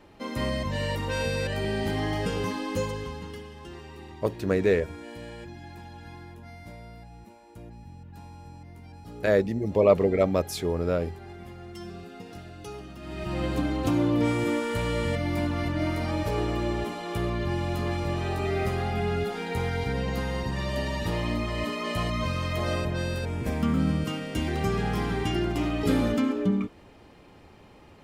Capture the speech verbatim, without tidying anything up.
Ottima idea. Eh, dimmi un po' la programmazione, dai.